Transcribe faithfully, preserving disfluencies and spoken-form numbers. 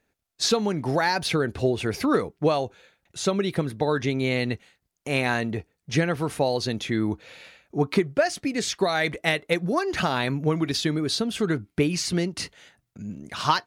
someone grabs her and pulls her through. Well, somebody comes barging in and Jennifer falls into what could best be described at, at one time, one would assume it was some sort of basement, hot